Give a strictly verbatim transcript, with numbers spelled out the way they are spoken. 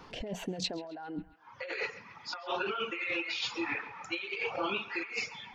Kesme çamolan. Evet, saldırının derinleştiği, değil ekonomik kriz